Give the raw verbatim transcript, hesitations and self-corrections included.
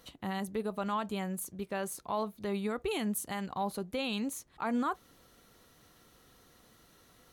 as big of an audience because all of the Europeans and also Danes are not